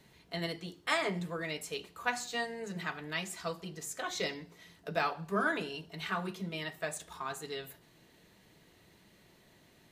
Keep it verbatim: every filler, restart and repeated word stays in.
And then at the end, we're gonna take questions and have a nice, healthy discussion about Bernie and how we can manifest positive